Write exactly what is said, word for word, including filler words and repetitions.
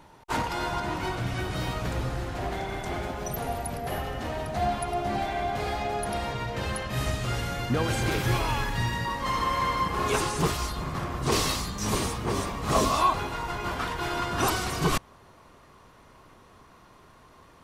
No escape. Yes.